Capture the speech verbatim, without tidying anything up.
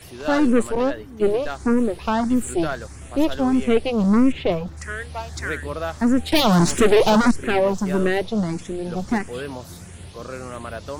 Play before, delete from the privacy. Each one taking a new shape as a challenge to the other powers of imagination and detection.